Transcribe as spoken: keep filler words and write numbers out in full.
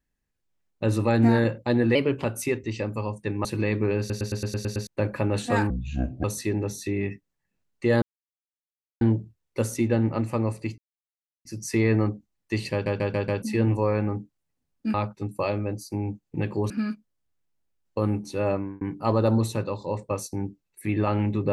Also, weil Ja, eine, eine Label platziert dich einfach auf dem Master-Label ist, ist, ist, ist, ist, dann kann das ja, schon passieren, dass sie deren, dass sie dann anfangen auf dich zu zählen und dich halt halt halt, halt platzieren wollen und Markt und vor allem, wenn es ein, eine große mhm. und ähm, aber da musst du halt auch aufpassen, wie lange du da